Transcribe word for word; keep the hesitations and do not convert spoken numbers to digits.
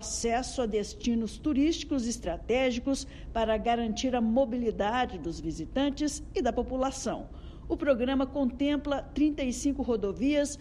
acesso a destinos turísticos estratégicos para garantir a mobilidade dos visitantes e da população. O programa contempla trinta e cinco rodovias